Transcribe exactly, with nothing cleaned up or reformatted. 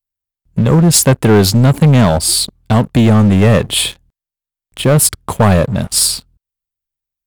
Notice that there is nothing else out beyond the edge, just quietness.